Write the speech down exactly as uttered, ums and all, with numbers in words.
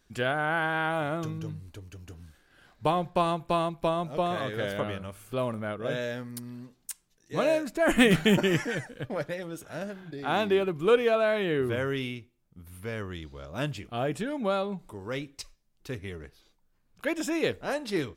Damn. Dum, dum, dum, dum, dum. Bum, bum, bum, bum, bum. Okay, okay, that's probably uh, enough. Blowing them out, right? Um, yeah. My name's Terry. My name is Andy. Andy, how the bloody hell are you? Very, very well. And you? I too am well. Great to hear it. Great to see you. And you.